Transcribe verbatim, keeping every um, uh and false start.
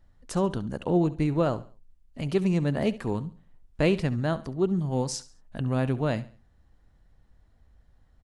told him that all would be well, and giving him an acorn, bade him mount the wooden horse and ride away.